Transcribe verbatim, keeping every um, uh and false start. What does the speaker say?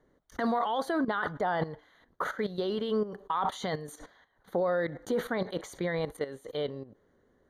And we're also not done creating options for different experiences in